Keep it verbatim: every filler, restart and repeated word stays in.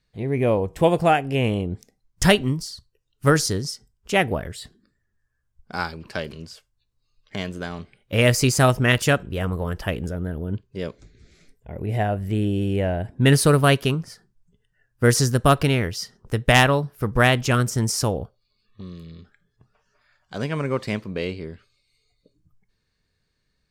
Here we go. twelve o'clock game. Titans versus Jaguars. I'm Titans. Hands down. A F C South matchup. Yeah, I'm going to go on Titans on that one. Yep. All right, we have the uh, Minnesota Vikings versus the Buccaneers. The battle for Brad Johnson's soul. Hmm. I think I'm going to go Tampa Bay here.